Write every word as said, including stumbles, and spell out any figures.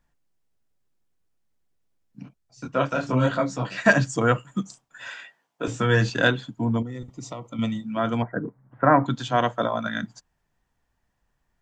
بس انت رحت ألف وتمنمية وخمسة وكان ألف وتسعمية وخمسة. بس ماشي، ألف وتمنمية وتسعة وتمانين معلومة حلوة بصراحة، ما كنتش أعرفها لو أنا يعني.